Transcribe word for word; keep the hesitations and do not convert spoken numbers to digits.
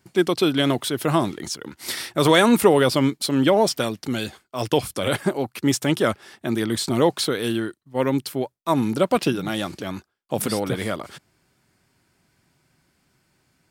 och tydligen också i förhandlingsrum. Alltså en fråga som, som jag har ställt mig allt oftare och misstänker jag en del lyssnare också är ju vad de två andra partierna egentligen har för roll i det hela.